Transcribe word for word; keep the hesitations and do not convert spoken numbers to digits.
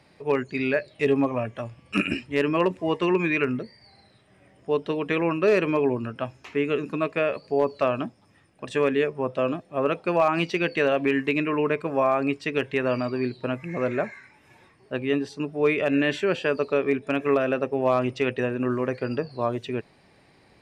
ക്വാളിറ്റിയിലെ എരുമകളാണ് കേട്ടോ. എരുമകളും പോത്തുകളും ഇതിലുണ്ട്. പോത്ത് കുട്ടികളും ഉണ്ട്, എരുമകളും ഉണ്ട് കേട്ടോ. അപ്പോൾ ഈ നിൽക്കുന്നതൊക്കെ പോത്താണ്, കുറച്ച് വലിയ പോത്താണ്. അവരൊക്കെ വാങ്ങിച്ച് കെട്ടിയതാണ്, ആ ബിൽഡിങ്ങിൻ്റെ ഉള്ളിലൂടെയൊക്കെ വാങ്ങിച്ച് കെട്ടിയതാണ്. അത് വിൽപ്പനക്കുള്ളതല്ല. അതൊക്കെ ഞാൻ ജസ്റ്റ് ഒന്ന് പോയി അന്വേഷിച്ചു. പക്ഷേ അതൊക്കെ വിൽപ്പനക്കുള്ളതല്ല, അതൊക്കെ വാങ്ങിച്ച് കെട്ടിയത്. അതിൻ്റെ ഉള്ളിലൂടെയൊക്കെ ഉണ്ട് വാങ്ങിച്ച് കെട്ടി.